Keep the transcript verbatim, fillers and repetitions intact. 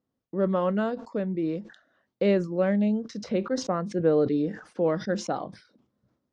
Ramona Quimby is learning to take responsibility for herself.